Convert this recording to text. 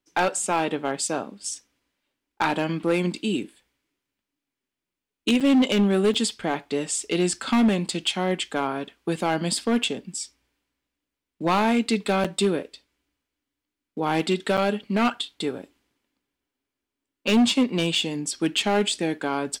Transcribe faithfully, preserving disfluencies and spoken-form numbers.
outside of ourselves. Adam blamed Eve. Even in religious practice, it is common to charge God with our misfortunes. Why did God do it? Why did God not do it? Ancient nations would charge their gods